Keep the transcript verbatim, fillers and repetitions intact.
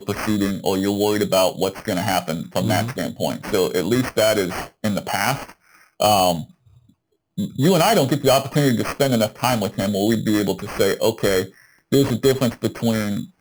proceeding or you're worried about what's going to happen from mm-hmm. that standpoint. So at least that is in the past. Um, you and I don't get the opportunity to spend enough time with him where we'd be able to say, okay, there's a difference between